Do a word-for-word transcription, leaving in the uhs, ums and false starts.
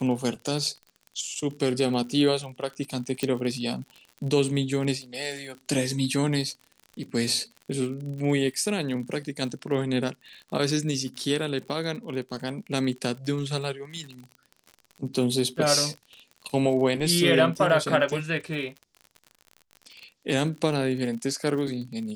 con ofertas súper llamativas, un practicante que le ofrecían dos millones y medio, tres millones, y pues eso es muy extraño. Un practicante por lo general a veces ni siquiera le pagan o le pagan la mitad de un salario mínimo. Entonces pues claro. Como buen estudiante... ¿Y eran para docente, cargos de qué? Eran para diferentes cargos de ingeniería.